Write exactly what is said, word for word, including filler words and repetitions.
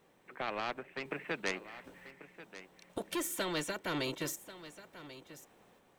Escalada sem precedentes. O que são exatamente, são exatamente